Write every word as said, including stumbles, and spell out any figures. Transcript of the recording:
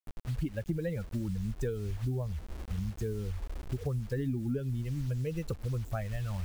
มึงผิดแล้วที่มาเล่นกับกูเดี๋ยวมึงเจอด้วงเดี๋ยวมึงเจอทุกคนจะได้รู้เรื่องนี้นะมันไม่ได้จบแค่บนไฟแน่นอน